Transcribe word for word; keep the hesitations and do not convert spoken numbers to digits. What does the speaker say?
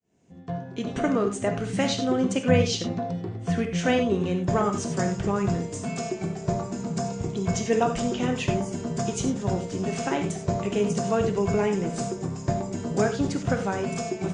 It promotes their professional integration through training and grants for employment. In developing countries, it's involved in the fight against avoidable blindness, working to provide